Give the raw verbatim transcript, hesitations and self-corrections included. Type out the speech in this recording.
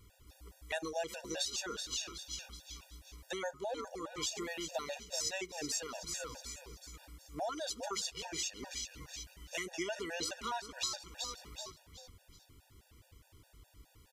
and the life of this church. They are both orchestrated by Satan himself. One is persecution, and the other is hypocrisy.